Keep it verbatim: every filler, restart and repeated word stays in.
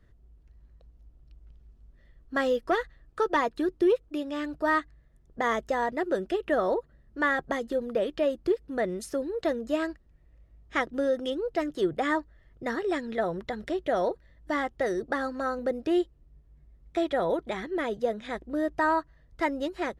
May quá, có bà chú Tuyết đi ngang qua. Bà cho nó mượn cái rổ mà bà dùng để rây tuyết mịn xuống trần gian. Hạt mưa nghiến răng chịu đau, nó lăn lộn trong cái rổ và tự bào mòn mình đi. Cây rổ đã mài dần hạt mưa to thành những hạt